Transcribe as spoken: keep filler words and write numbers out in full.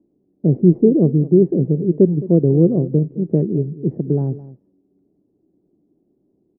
As he said of his days as an intern before the world of banking fell in, it's a blast.